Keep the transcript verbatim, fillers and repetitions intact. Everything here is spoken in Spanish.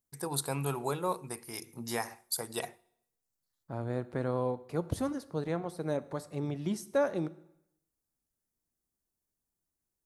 Estoy buscando el vuelo de que ya, o sea, ya. A ver, pero ¿qué opciones podríamos tener? Pues en mi lista, en